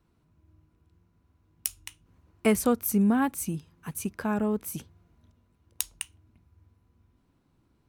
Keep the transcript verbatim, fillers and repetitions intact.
Èso tìmáàtì àti kárọ́ọ́tì.